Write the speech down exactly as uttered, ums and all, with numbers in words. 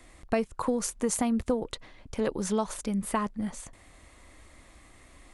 Both coursed the same thought till it was lost in sadness.